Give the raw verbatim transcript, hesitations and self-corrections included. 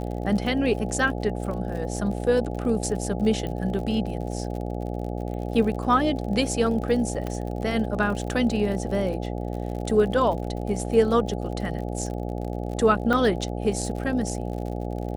and Henry exacted from her some further proofs of submission and obedience. He required this young princess, then about twenty years of age, to adopt his theological tenets, to acknowledge his supremacy,